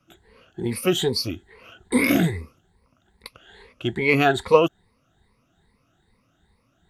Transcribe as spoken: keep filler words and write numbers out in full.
and efficiency. Keeping your hands close.